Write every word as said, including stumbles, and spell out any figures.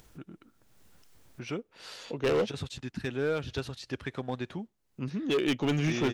le, le jeu. Okay, j'ai ouais. déjà sorti des trailers, j'ai déjà sorti des précommandes et tout. Mm-hmm. Et combien de vues et...